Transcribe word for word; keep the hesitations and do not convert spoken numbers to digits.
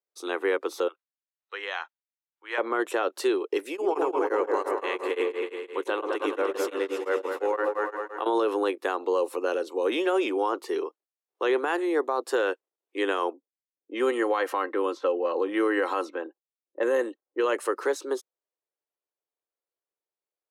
in every episode. But yeah, we have merch out too. If you want to wear a Buff pancake, which I don't think you've ever seen anywhere before, I'm going to leave a link down below for that as well. You know you want to. Like, imagine you're about to, you know, you and your wife aren't doing so well, or you or your husband, and then you're like, for Christmas,